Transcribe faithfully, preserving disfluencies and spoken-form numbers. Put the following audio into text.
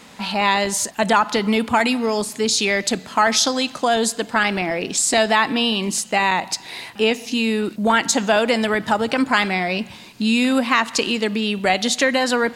has adopted new party rules this year to partially close the primary. So that means that if you want to vote in the Republican primary, you have to either be registered as a